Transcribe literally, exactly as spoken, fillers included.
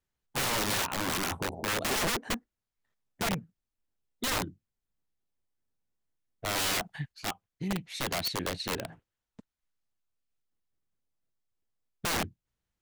马马虎虎。嗯，呃，好，是的，是的，是的。嗯。